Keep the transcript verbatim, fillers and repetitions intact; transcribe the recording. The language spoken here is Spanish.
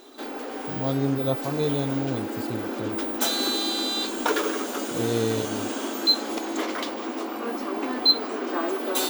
como alguien de la familia en un momento, sí, claro. Eh,